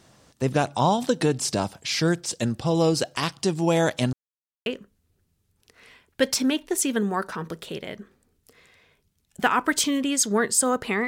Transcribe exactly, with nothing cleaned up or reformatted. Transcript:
They've got all the good stuff, shirts and polos, activewear, and... But to make this even more complicated, the opportunities weren't so apparent